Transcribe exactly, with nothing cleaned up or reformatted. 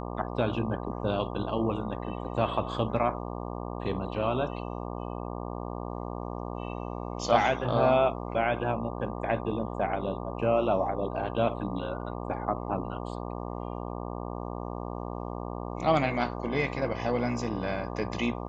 تحتاج انك انت بالاول انك انت تاخذ خبره في مجالك. صح. بعدها آه. بعدها ممكن تعدل انت على المجال او على الاهداف اللي انت حاطها لنفسك. اه انا مع الكليه كده بحاول انزل تدريب